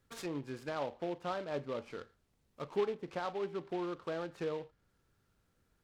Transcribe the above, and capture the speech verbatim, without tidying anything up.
Parsons is now a full-time edge rusher. According to Cowboys reporter Clarence Hill,